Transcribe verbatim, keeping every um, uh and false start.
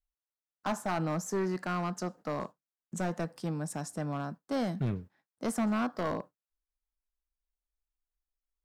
朝の数時間はちょっと在宅勤務させてもらって、うん、で、その後、